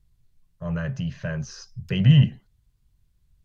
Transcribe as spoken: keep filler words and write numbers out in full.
on that defense, baby.